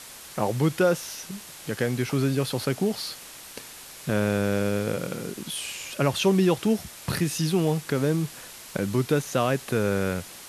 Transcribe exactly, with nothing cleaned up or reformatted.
Alors Bottas, il y a quand même des choses à dire sur sa course. Euh, alors sur le meilleur tour, précisons hein, quand même, euh, Bottas s'arrête euh,